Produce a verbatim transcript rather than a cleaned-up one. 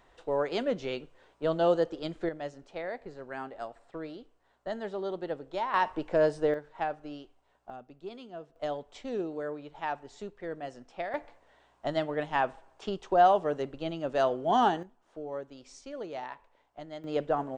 where we're imaging, you'll know that the inferior mesenteric is around L three. Then there's a little bit of a gap because they have the uh, beginning of L two where we'd have the superior mesenteric, and then we're going to have T twelve or the beginning of L one for the celiac, and then the abdominal